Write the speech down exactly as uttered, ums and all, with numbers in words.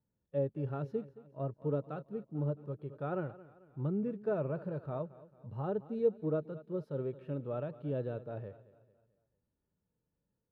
ऐतिहासिक और पुरातात्विक महत्व के कारण मंदिर का रखरखाव भारतीय पुरातत्व सर्वेक्षण द्वारा किया जाता है।